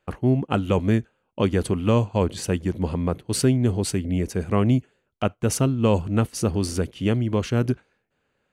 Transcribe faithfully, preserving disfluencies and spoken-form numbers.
مرحوم علامه آیت الله حاج سید محمد حسین حسینی تهرانی قدس الله نفسه الزکیه می باشد